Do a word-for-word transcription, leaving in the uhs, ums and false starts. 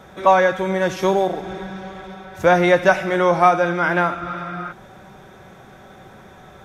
الوقاية من الشرور فهي تحمل هذا المعنى.